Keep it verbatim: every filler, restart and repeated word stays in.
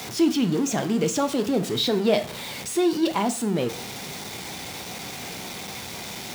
最具影响力的消费电子盛宴 C E S 美。